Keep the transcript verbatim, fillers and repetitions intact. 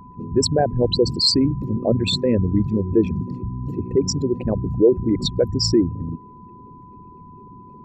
This map helps us to see and understand the regional vision. It takes into account the growth we expect to see